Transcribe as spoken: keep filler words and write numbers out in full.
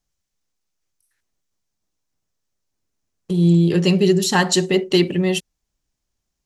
E eu tenho pedido o chat G P T para me